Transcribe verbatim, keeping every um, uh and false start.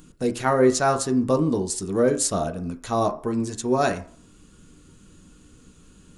They carry it out in bundles to the roadside and the cart brings it away.